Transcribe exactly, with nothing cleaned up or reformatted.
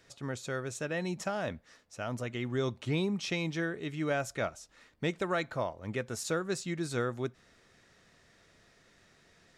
customer service at any time. Sounds like a real game changer if you ask us. Make the right call and get the service you deserve with